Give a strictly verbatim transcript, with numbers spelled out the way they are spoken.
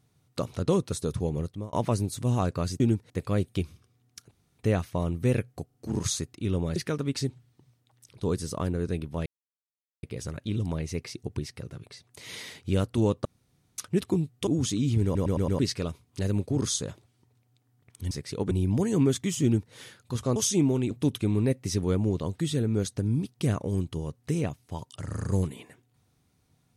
tai toivottavasti olet huomannut, että mä avasin nyt vähän aikaa sitten te kaikki T F A:n verkkokurssit ilmaiskeltaviksi. Tuo itse asiassa aina jotenkin vaikea sana, ilmaiseksi opiskeltaviksi. Ja tuota, nyt kun uusi ihminen on, on, on opiskella näitä mun kursseja, niin moni on myös kysynyt, koska on tosi moni tutkinut mun nettisivuja ja muuta, on kysellyt myös, että mikä on tuo T F A Ronin.